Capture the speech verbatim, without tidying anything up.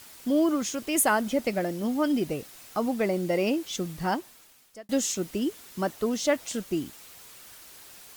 ಮೂರು ಶ್ರುತಿ ಸಾಧ್ಯತೆಗಳನ್ನು ಹೊಂದಿದೆ, ಅವುಗಳೆಂದರೆ ಶುದ್ಧ, ಚತುಶ್ರುತಿ ಮತ್ತು ಷಟ್ಶ್ರುತಿ.